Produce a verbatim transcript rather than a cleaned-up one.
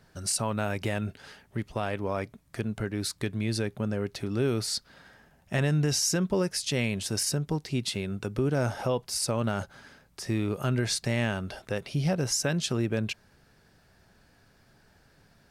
And Sona again replied, well, I couldn't produce good music when they were too loose. And in this simple exchange, this simple teaching, the Buddha helped Sona to understand that he had essentially been